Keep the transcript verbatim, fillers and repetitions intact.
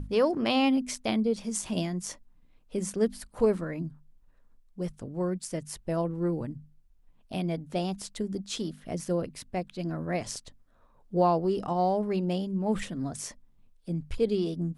The old man extended his hands, his lips quivering with the words that spelled ruin, and advanced to the chief as though expecting arrest, while we all remained motionless in pitying